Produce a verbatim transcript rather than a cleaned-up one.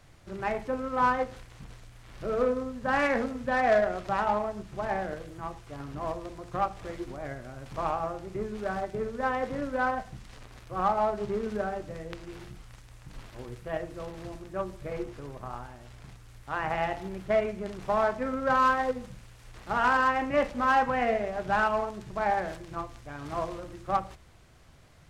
The match of the lights. Who's there, who's there, bow and swear, knock down all of my crops everywhere. Fa-de-doo-ri, doo-ri, doo-ri, fa-de-doo-ri-day. Oh, he says, old woman, don't chase so high. I had an occasion for to rise. I missed my way, vow and swear, knock down all of the crops.